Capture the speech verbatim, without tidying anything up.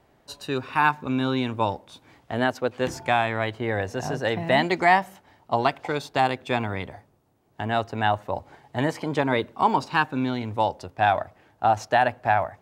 to half a million volts. And that's what this guy right here is. This okay. is a Van de Graaff electrostatic generator. I know it's a mouthful. And this can generate almost half a million volts of power, uh, static power.